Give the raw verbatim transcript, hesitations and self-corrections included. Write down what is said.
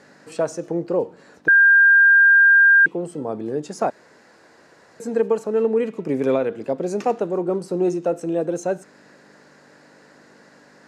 șase punct ro. Consumabile necesare. Întrebări sau nelămuriri cu privire la replica prezentată, vă rugăm să nu ezitați să ne le adresați.